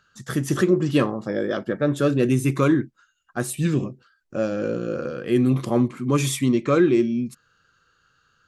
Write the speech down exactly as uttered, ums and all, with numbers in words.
C'est très, c'est très compliqué, hein. Enfin, il y, a, il y a plein de choses, mais il y a des écoles à suivre. Euh, et donc, par exemple, moi, je suis une école et